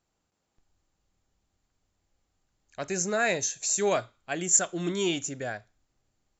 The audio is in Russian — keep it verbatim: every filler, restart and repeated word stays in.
а ты знаешь все алиса умнее тебя